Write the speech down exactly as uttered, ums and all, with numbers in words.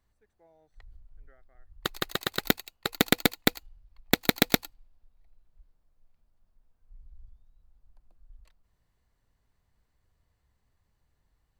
Six balls and dry fire.